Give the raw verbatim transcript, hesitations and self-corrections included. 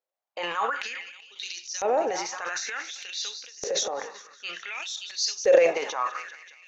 El nou equip utilitzava les instal·lacions del seu predecessor, inclòs el seu terreny de joc.